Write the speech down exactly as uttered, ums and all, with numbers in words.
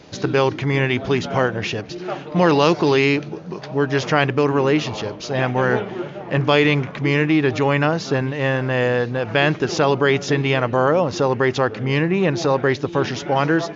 To build community police partnerships. More locally, we're just trying to build relationships, and we're inviting community to join us in, in an event that celebrates Indiana Borough and celebrates our community and celebrates the first responders